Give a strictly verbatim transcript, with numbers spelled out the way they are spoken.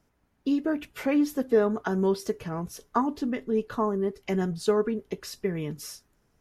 Ebert praised the film on most accounts, ultimately calling it an absorbing experience.